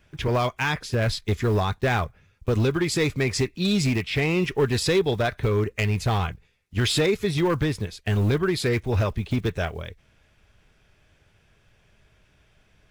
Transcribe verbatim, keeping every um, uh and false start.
to allow access if you're locked out. But Liberty Safe makes it easy to change or disable that code anytime. Your safe is your business, and Liberty Safe will help you keep it that way.